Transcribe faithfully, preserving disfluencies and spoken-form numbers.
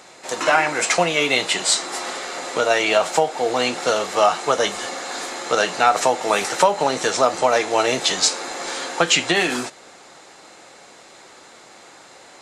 The diameter is twenty-eight inches with a uh, focal length of, uh, with a, with a, not a focal length, the focal length is eleven point eight one inches. What you do